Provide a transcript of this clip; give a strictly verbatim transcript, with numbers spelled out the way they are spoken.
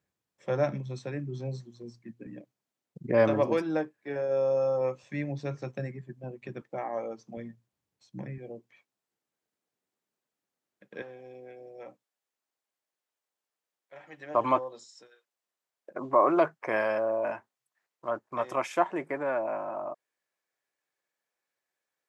فلأ مسلسلين لُذاذ، لُذاذ جدًا يعني. طب جامد يا اسطى. أقول لك في مسلسل تاني جه في دماغي كده بتاع اسمه إيه، اسمه إيه يا ربي؟ آآ راح من طب دماغي ما خالص. باقول لك ما ما إيه؟ ترشّح لي كده